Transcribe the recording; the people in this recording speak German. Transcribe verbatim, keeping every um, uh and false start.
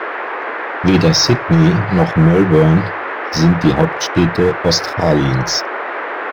Weder Sydney noch Melbourne sind die Hauptstädte Australiens.